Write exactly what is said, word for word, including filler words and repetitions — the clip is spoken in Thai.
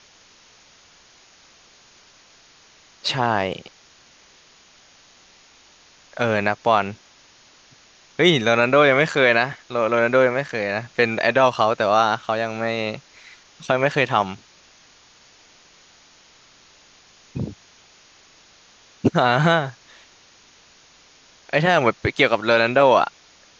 ใช่เออนักบอลเฮ้ยโรนัลโดยังไม่เคยนะโรโรนัลโดยังไม่เคยนะเป็นไอดอลเขาแต่ว่าเขายังไม่เขายังไม่เคยทำอ่าไอ้ถ้าหมดเกี่ยวกับโรนัลโดอ่ะ